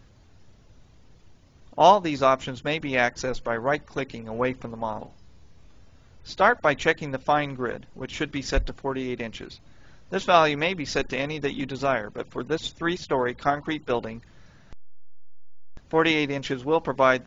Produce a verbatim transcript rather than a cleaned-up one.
All these options may be accessed by right-clicking away from the model. Start by checking the fine grid, which should be set to forty-eight inches. This value may be set to any that you desire, but for this three-story concrete building, forty-eight inches will provide